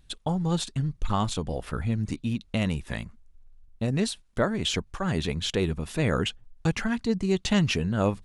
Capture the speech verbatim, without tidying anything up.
It's almost impossible for him to eat anything. And this very surprising state of affairs attracted the attention of